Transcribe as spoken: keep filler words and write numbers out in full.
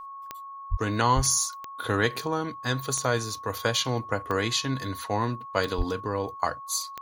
Brunau's curriculum emphasizes professional preparation informed by the liberal arts.